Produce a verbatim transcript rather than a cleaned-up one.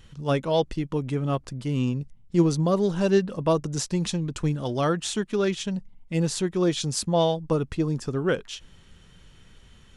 Like all people given up to gain, he was muddle-headed about the distinction between a large circulation and a circulation small but appealing to the rich.